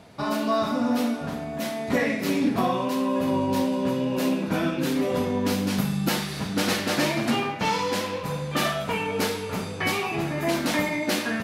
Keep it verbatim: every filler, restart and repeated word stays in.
Mama, take me home, country road.